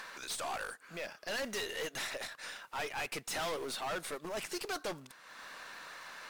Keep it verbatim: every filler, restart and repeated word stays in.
with his daughter. Yeah, and I did. It, I I could tell it was hard for him. Like, think about the